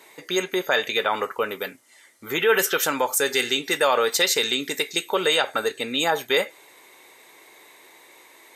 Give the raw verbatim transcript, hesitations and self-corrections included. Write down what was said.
PLP ফাইলটিকে download করে নেবেন। ভিডিও ডেসক্রিপশন বক্সে যে লিঙ্কটি দেওয়া রয়েছে সেই লিঙ্কটিতে ক্লিক করলেই আপনাদেরকে নিয়ে আসবে